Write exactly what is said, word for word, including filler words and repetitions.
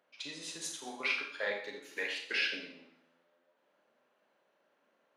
dieses historisch geprägte Geflecht beschrieben.